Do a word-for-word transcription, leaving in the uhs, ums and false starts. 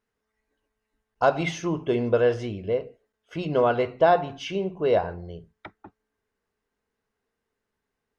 Ha vissuto in Brasile fino all'età di cinque anni.